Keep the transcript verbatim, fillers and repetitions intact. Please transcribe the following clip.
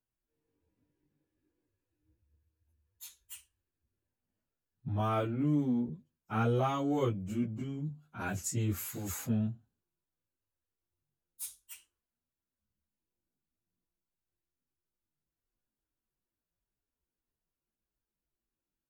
Màálù aláwọ̀ dúdú àti funfun.